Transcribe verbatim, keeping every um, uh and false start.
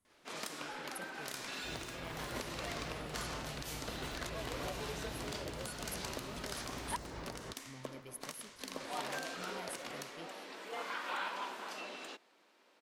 Mohli byste si třeba malé sklenky